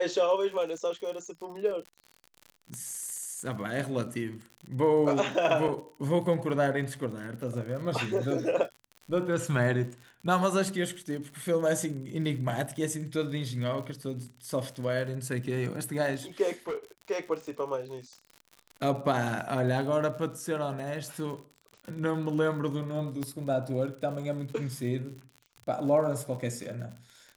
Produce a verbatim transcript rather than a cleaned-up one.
és jovens, mano, sabes que eu era sempre o melhor. S- Ah, pá, é relativo. Vou, vou, vou concordar em discordar, estás a ver? Mas sim, dou- dou-te esse mérito. Não, mas acho que ias gostei, porque o filme é assim enigmático, é assim todo de engenhocas, todo de software e não sei o quê. Eu, Este gajo. E quem é que, par- quem é que participa mais nisso? Opa, olha, agora para te ser honesto, não me lembro do nome do segundo ator, que também é muito conhecido. Pá, Lawrence qualquer cena.